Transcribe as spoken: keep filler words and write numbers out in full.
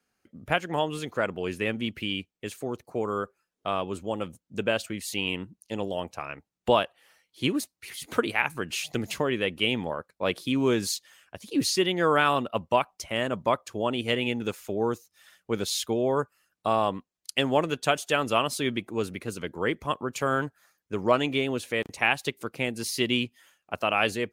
Patrick Mahomes was incredible. He's the M V P. His fourth quarter uh, was one of the best we've seen in a long time. But he was, he was pretty average the majority of that game, Mark. Like he was, I think he was sitting around a buck ten, a buck twenty heading into the fourth with a score. Um, and one of the touchdowns, honestly, was because of a great punt return. The running game was fantastic for Kansas City. I thought Isaiah